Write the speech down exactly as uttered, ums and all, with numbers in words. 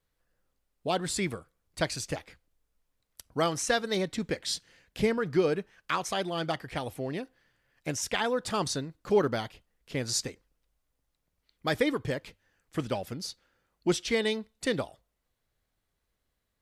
Wide receiver, Texas Tech. Round seven, they had two picks. Cameron Good, outside linebacker, California, and Skylar Thompson, quarterback, Kansas State. My favorite pick for the Dolphins was Channing Tindall.